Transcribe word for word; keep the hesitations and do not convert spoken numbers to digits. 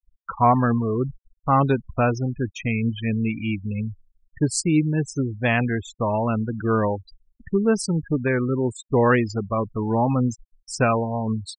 calmer mood, found it pleasant to change in the evening, to see Missus van der Staal and the girls, to listen to their little stories about the Roman salons